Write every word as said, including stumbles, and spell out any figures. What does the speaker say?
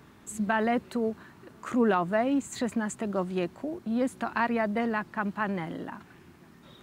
z baletu Królowej z szesnastego wieku. Jest to aria della Campanella.